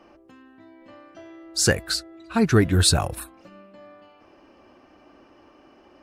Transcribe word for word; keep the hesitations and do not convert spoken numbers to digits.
six. Hydrate yourself.